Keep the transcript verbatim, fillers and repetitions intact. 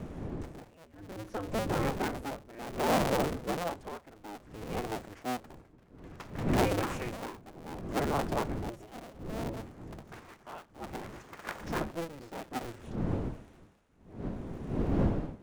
Something about that. We're not talking about the animal control group. We're not talking about